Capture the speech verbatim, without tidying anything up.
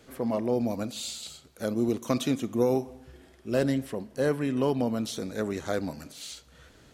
from our low moments, and we will continue to grow, learning from every low moments and every high moments.